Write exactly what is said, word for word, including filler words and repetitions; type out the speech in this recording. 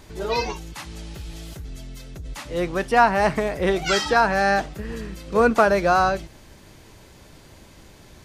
एक बच्चा है, एक बच्चा है, कौन पड़ेगा?